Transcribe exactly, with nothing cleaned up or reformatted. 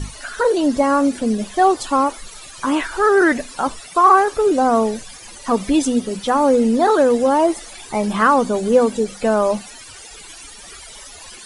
Coming down from the hilltop, I heard afar below how busy the jolly miller was, and how the wheel did go.